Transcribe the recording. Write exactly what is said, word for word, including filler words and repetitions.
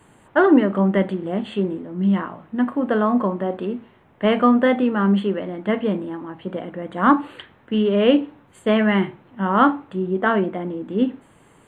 အဲ့လိုမျိုးဂုံတက်တီလည်းရှိနေလို့မရဘူးနှစ်ခုသလုံးဂုံတက်တီဘယ်ဂုံတက်တီမှမရှိပဲနဲ့ဓာတ်ပြန်နေရမှာဖြစ်တဲ့အတွက်ကြောင့် pH seven အော်ဒီရေတောက်ရေတန်းနေဒီ